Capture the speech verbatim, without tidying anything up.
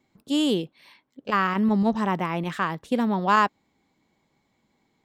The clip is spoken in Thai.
กี้ร้าน Momo Paradise เนี่ยค่ะที่เรามองว่า